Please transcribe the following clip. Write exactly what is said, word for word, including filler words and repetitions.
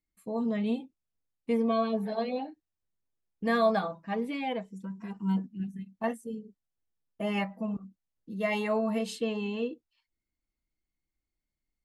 forno ali. Fiz uma lasanha. Não, não, caseira. Fiz uma ca- uma lasanha caseira. É, com... E aí eu recheei.